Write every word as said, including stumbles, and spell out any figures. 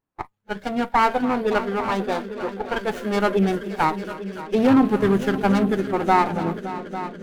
perché mio padre non gliel'aveva mai detto o perché se n'era dimenticato e io non potevo certamente ricordarmelo.